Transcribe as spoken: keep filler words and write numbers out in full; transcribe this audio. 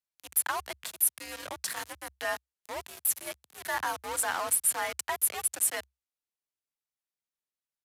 Jetzt auch in Kitzbühel und Travemünde. Wo geht's für Ihre Arosa-Auszeit als erstes hin?